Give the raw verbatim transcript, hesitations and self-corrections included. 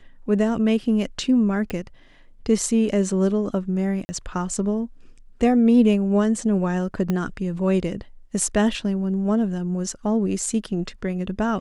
without making it too marked to see as little of Mary as possible, their meeting once in a while could not be avoided, especially when one of them was always seeking to bring it about.